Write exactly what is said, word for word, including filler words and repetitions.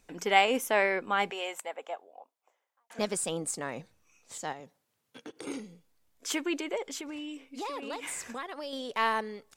today, so my beers never get warm. Never seen snow, so... Should we do that? Should we? Should yeah, we... let's. Why don't we? Um,